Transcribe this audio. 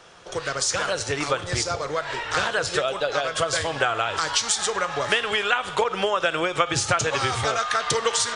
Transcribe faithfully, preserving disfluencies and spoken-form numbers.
God has delivered people. God has tra uh, transformed our lives. Men, we love God more than we ever started before.